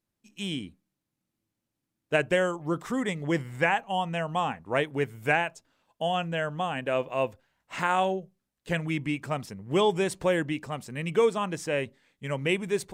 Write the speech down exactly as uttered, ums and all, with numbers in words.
E. That they're recruiting with that on their mind, right? With that on their mind of, of how can we beat Clemson? Will this player beat Clemson? And he goes on to say, you know, maybe this